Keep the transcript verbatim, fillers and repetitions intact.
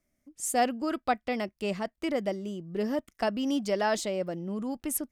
ಸರ್ಗುರ್ ಪಟ್ಟಣಕ್ಕೆ ಹತ್ತಿರದಲ್ಲಿ ಬೃಹತ್ ಕಬಿನಿ ಜಲಾಶಯವನ್ನು ರೂಪಿಸುತ್ತದೆ.